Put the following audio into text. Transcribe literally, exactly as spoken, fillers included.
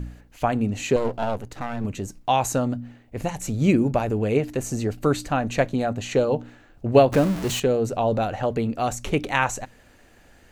finding the show all the time, which is awesome. If that's you, by the way, if this is your first time checking out the show, welcome. This show is all about helping us kick ass.